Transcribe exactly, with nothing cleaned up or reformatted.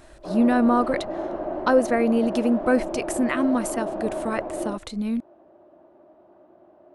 You know, Margaret, I was very nearly giving both Dixon and myself a good fright this afternoon.